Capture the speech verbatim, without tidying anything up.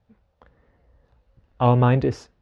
Our mind is